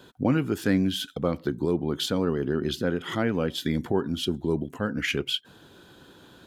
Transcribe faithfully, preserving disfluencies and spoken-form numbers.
One of the things about the Global Accelerator is that it highlights the importance of global partnerships.